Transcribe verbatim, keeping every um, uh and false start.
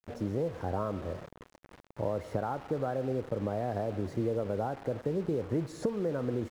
चीज़ें हराम है। और शराब के बारे में ये फरमाया है दूसरी जगह वज़ाहत करते हुए कि रिज्सुम मिन अमली